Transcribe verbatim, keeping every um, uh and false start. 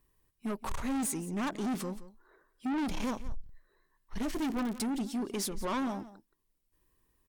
You're crazy, not evil. You need help. Whatever they want to do to you is wrong.